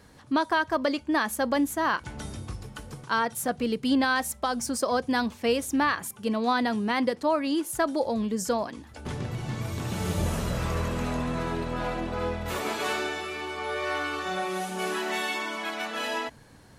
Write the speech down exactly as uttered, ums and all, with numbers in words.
makakabalik na sa bansa. At sa Pilipinas, pagsusuot ng face mask ginawa ng mandatory sa buong Luzon.